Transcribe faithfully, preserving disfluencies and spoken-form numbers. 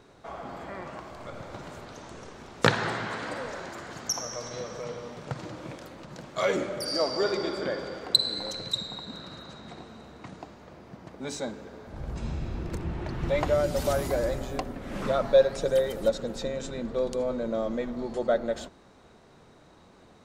Hey, yo, really good today. Listen, thank God nobody got injured. Got better today. Let's continuously build on, and uh, maybe we'll go back next week.